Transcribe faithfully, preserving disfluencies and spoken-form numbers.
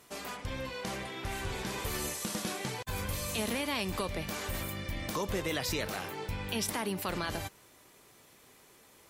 Herrera en COPE. COPE de la Sierra. Estar informado.